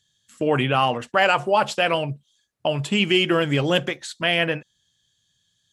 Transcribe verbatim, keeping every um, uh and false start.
forty dollars. Brad, I've watched that on, on T V during the Olympics, man, and